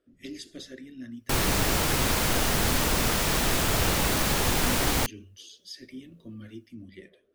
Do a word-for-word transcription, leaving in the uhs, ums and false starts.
Ells passarien la nit junts, serien com marit i muller.